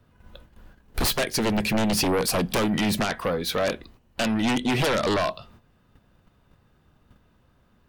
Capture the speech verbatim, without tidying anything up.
perspective in the community where it's like, don't use macros, right? And you, you hear it a lot.